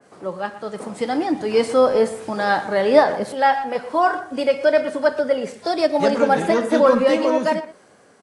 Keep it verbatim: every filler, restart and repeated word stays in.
los gastos de funcionamiento, y eso es una realidad. Es la mejor directora de presupuestos de la historia, como ya, dijo Marcel, se volvió a equivocar.